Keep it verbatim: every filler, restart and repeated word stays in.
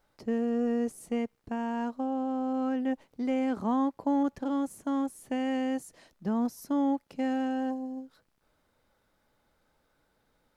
De ces paroles, les rencontrant sans cesse dans son cœur.